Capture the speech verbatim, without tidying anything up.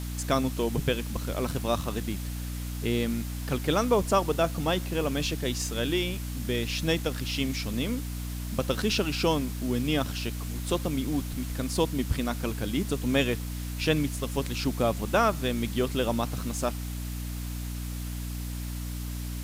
הזכרנו אותו בפרק על החברה החרדית. כלכלן באוצר בדק מה יקרה למשק הישראלי בשני תרחישים שונים. בתרחיש הראשון הוא הניח שקבוצות המיעוט מתכנסות מבחינה כלכלית, זאת אומרת שהן מצטרפות לשוק העבודה ומגיעות לרמת הכנסה